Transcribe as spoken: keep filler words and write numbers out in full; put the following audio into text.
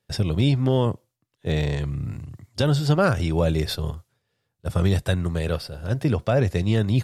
hacer lo mismo. Eh, ya no se usa más igual eso. Las familias tan numerosas. Antes los padres tenían hijos.